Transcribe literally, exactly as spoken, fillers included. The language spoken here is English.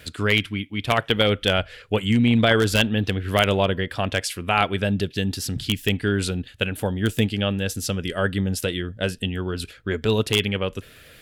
It's great. We we talked about uh, what you mean by resentment, and we provided a lot of great context for that. We then dipped into some key thinkers and that inform your thinking on this, and some of the arguments that you're, as in your words, rehabilitating about the